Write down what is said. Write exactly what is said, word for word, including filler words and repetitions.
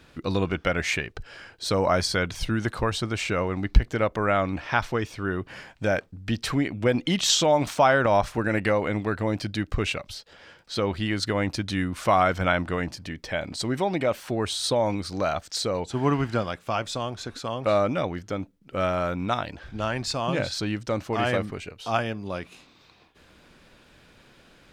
a little bit better shape. So I said through the course of the show, and we picked it up around halfway through, that between when each song fired off, we're going to go and we're going to do push-ups. So he is going to do five, and I'm going to do ten. So we've only got four songs left. So so what have we done? Like five songs, six songs? Uh, no, we've done uh, nine. Nine songs? Yeah, so you've done forty-five I am, push-ups. I am like